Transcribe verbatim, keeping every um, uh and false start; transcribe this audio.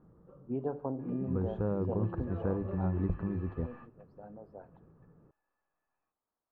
Jeder von Ihnen, Большая гонка смешарики на английском языке.